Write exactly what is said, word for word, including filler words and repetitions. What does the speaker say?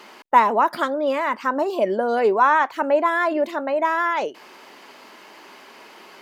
แต่ว่าครั้งนี้ทำให้เห็นเลยว่าทำไม่ได้ยูทำไม่ได้